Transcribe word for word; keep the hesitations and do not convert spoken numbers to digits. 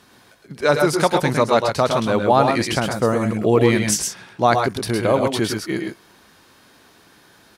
Uh, there's a couple of things I'd like to touch on there. One is transferring an audience like the Betoota, which is...